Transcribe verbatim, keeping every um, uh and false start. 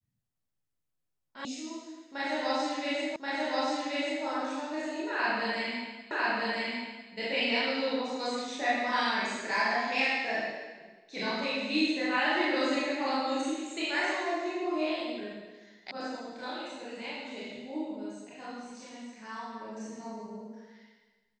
Mas eu gosto de vez em, mas eu gosto de vez em quando de uma coisa animada, né? Animada, né? Dependendo do, vamos supor, se a gente pega uma estrada reta que não tem vista, é maravilhoso ir com aquela música que você tem mais vontade de correr ainda. As montanhas, por exemplo, cheia de curvas, aquela musiquinha mais calma pra você ficar no.